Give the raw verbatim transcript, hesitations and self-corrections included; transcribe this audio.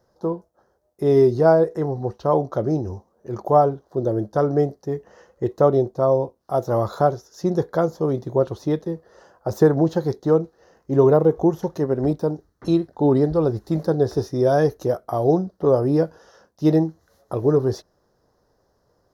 eh, ya hemos mostrado un camino, el cual fundamentalmente está orientado a trabajar sin descanso veinticuatro siete, hacer mucha gestión y lograr recursos que permitan ir cubriendo las distintas necesidades que aún todavía tienen algunos vecinos.